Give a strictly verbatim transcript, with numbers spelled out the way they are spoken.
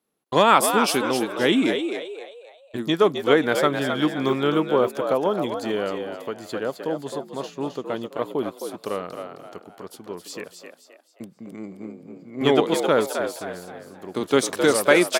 А, слушай, ну в ГАИ. Не только в ГАИ, на самом деле, люб, ну, на любой автоколонне, где вот водители автобусов, маршруток, они проходят с утра такую процедуру, все. Не ну, допускаются, если вдруг... То, то есть кто стоит